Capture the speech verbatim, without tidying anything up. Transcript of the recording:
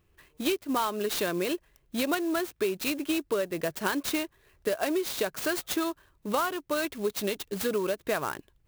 یِتھۍ معاملہٕ شٲمِل یِمن منٛز پیچیدگی پٲدٕ گژھان چھِ تہٕ أمِس شخصَس چھُ وارٕ پٲٹھۍ وٕچھنٕچ ضروٗرت پٮ۪وان۔